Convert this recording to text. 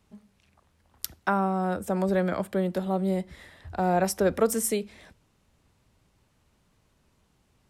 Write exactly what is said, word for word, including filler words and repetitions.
a samozrejme ovplyvní to hlavne rastové procesy.